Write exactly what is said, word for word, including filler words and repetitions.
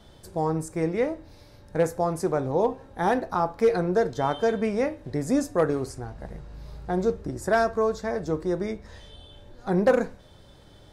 Response के लिए responsible हो एंड आपके अंदर जाकर भी ये डिजीज़ प्रोड्यूस ना करे। एंड जो तीसरा अप्रोच है जो कि अभी अंडर